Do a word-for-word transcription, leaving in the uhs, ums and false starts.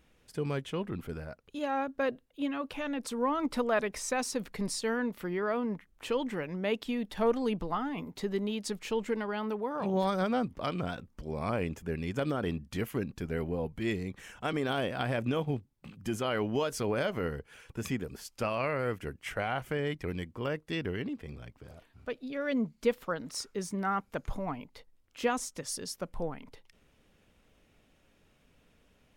still my children for that. Yeah, but, you know, Ken, it's wrong to let excessive concern for your own children make you totally blind to the needs of children around the world. Well, I'm not I'm not blind to their needs. I'm not indifferent to their well-being. I mean, I, I have no desire whatsoever to see them starved or trafficked or neglected or anything like that. But your indifference is not the point. Justice is the point.